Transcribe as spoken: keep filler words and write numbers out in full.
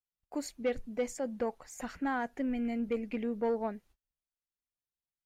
Кусберт де Соддок сахна аты менен белгилүү болгон.